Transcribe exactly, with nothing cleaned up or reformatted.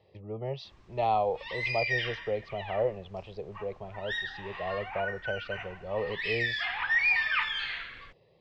rumors. Now, as much as this breaks my heart, and as much as it would break my heart to see a guy like Vladimir Tarasenko go, it is